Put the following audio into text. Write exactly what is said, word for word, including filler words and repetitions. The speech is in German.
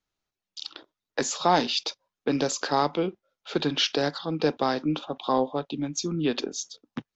Es reicht, wenn das Kabel für den stärkeren der beiden Verbraucher dimensioniert ist.